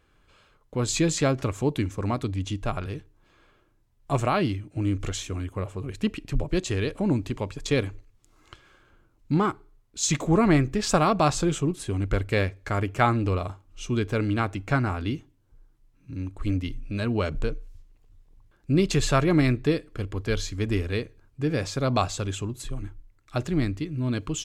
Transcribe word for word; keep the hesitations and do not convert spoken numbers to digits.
qualsiasi altra foto in formato digitale, avrai un'impressione di quella foto. Ti, ti può piacere o non ti può piacere, ma sicuramente sarà a bassa risoluzione, perché caricandola su determinati canali, quindi nel web, necessariamente per potersi vedere deve essere a bassa risoluzione, altrimenti non è possibile